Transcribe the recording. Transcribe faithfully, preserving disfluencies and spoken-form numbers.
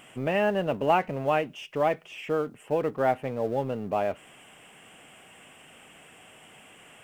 A man in a black and white striped shirt photographing a woman by a